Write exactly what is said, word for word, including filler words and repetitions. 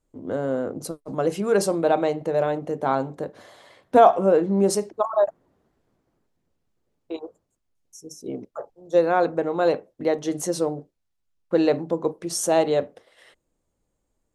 Eh, insomma, le figure sono veramente, veramente tante. Però eh, il mio settore, sì, sì, sì, in generale, bene o male, le agenzie sono quelle un poco più serie.